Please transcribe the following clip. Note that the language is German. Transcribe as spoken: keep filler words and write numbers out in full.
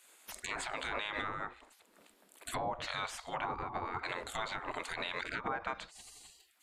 Dienstunternehmer, Coach ist oder aber in einem größeren Unternehmen arbeitet